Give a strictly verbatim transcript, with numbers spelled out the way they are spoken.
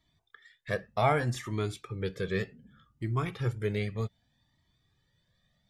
Had our instruments permitted it, we might have been able